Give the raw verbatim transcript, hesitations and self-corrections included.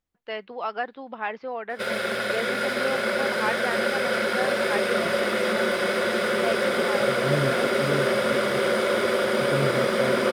सकता है। तू अगर तू बाहर से ऑर्डर, जैसे तुम लोग को बाहर जाने का मन होता है, गाड़ी लेके चले जाओ, ऐसे तुम्हारा हाँ, वो तो चल चलो, जाएगा। वो तो मैं बात समझ रहा हूँ।